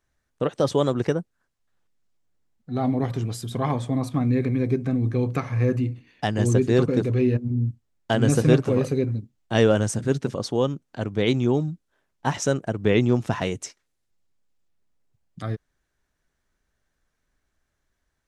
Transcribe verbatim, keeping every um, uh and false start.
رحت اسوان قبل كده؟ لا ما روحتش، بس بصراحه اسوان اسمع ان هي جميله جدا والجو بتاعها هادي انا وبيدي طاقه سافرت في ايجابيه يعني. انا والناس هناك سافرت في كويسه جدا. ايوه، انا سافرت في اسوان أربعين يوم، احسن أربعين يوم في حياتي.